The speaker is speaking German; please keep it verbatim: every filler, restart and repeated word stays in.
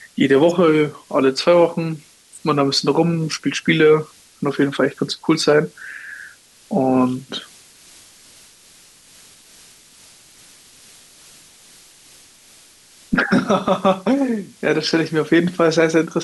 jede Woche, alle zwei Wochen, man da ein bisschen rum, spielt Spiele, kann auf jeden Fall echt ganz cool sein. Und ja, das stelle ich mir auf jeden Fall sehr, sehr interessant